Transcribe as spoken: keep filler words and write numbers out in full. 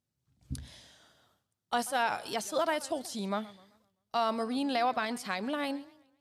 Og så, jeg sidder der i to timer, og Maureen laver bare en timeline,